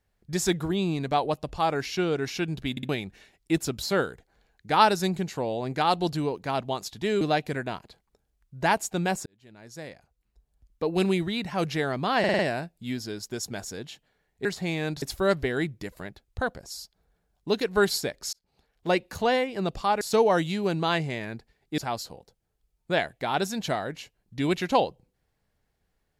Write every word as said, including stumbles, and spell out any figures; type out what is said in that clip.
disagreeing about what the potter should or shouldn't be doing. It's absurd. God is in control, and God will do what God wants to do, like it or not. That's the message in Isaiah. But when we read how Jeremiah uses this message, in his hand, it's for a very different purpose. Look at verse six. Like clay in the potter, so are you in my hand, is household. There, God is in charge. Do what you're told.